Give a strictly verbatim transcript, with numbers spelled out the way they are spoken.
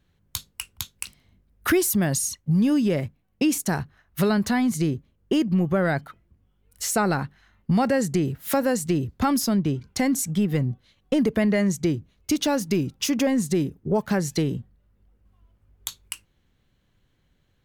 Christmas, New Year, Easter, Valentine's Day, Eid Mubarak, Salah, Mother's Day, Father's Day, Palm Sunday, Thanksgiving, Independence Day, Teacher's Day, Children's Day, Workers' Day.